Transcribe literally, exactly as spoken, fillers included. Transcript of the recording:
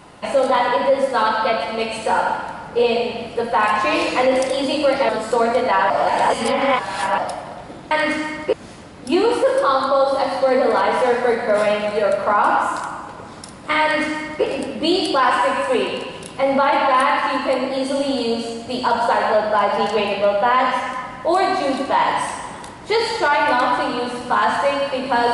so that it does not get mixed up in the factory and it's easy for everyone to sort it out. And use the compost as fertilizer for growing your crops. And be plastic free. And by bags, you can easily use the upcycled biodegradable bags or jute bags. Just try not to use plastic because